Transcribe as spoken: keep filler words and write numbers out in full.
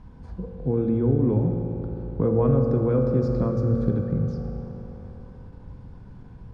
Oleolo were one of the wealthiest clans in the Philippines.